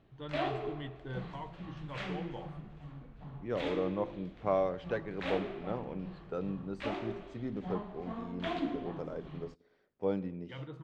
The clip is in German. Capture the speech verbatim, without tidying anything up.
Dann meinst du mit äh, taktischen Atomwaffen? Ja, oder noch ein paar stärkere Bomben, ne? Und dann ist natürlich die Zivilbevölkerung diejenige, die darunter leidet. Und das wollen die nicht. Ja, aber das